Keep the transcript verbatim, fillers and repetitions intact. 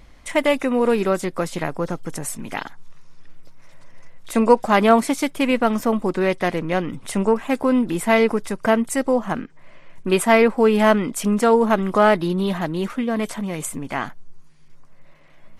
최대 규모로 이뤄질 것이라고 덧붙였습니다. 중국 관영 씨씨티비 방송 보도에 따르면 중국 해군 미사일 구축함 쯔보함, 미사일 호위함 징저우함과 리니함이 훈련에 참여했습니다.